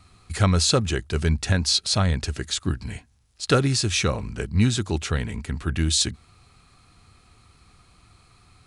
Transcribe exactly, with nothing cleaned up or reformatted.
become a subject of intense scientific scrutiny. Studies have shown that musical training can produce